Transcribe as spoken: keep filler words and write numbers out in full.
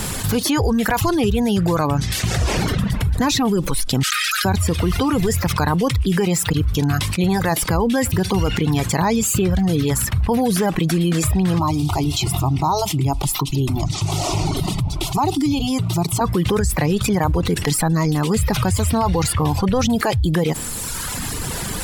Здравствуйте, у микрофона Ирина Егорова. В нашем выпуске. В Дворце культуры выставка работ Игоря Скрипкина. Ленинградская область готова принять ралли «Северный лес». Вузы определились с минимальным количеством баллов для поступления. В арт-галерее Дворца культуры «Строитель» работает персональная выставка сосновоборского художника Игоря